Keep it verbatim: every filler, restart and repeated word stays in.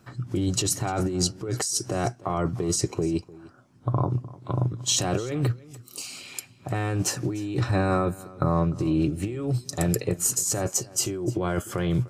we just have these bricks that are basically um, um, shattering. And we have um, the view, and it's set to wireframe